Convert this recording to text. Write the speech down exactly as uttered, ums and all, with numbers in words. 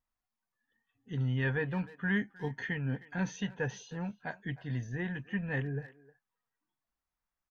Il n'y avait donc plus aucune incitation à utiliser le tunnel.